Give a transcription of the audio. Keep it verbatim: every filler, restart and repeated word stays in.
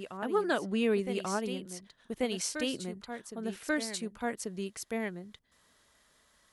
I will not weary the audience with any statement on the first two parts of the experiment.